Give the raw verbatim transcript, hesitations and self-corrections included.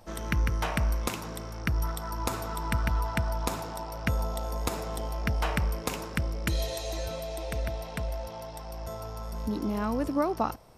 Meet now with robot.